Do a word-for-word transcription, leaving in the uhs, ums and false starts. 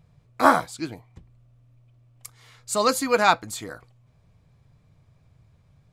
Excuse me. So let's see what happens here.